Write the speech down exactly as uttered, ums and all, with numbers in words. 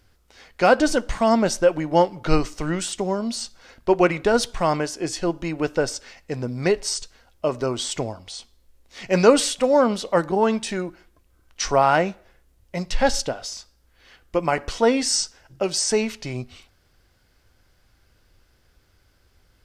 God doesn't promise that we won't go through storms, but what he does promise is he'll be with us in the midst of those storms. And those storms are going to try and test us. But my place of safety